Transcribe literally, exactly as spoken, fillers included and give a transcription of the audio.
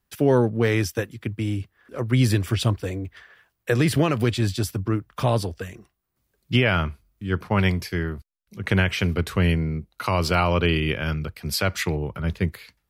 four ways that you could be a reason for something, at least one of which is just the brute causal thing. Yeah, you're pointing to the connection between causality and the conceptual. And I think